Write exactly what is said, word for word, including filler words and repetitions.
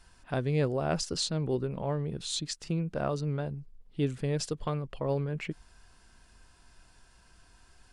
Having at last assembled an army of sixteen thousand men, he advanced upon the parliamentary